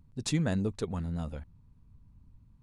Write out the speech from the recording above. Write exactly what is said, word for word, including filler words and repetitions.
The two men looked at one another.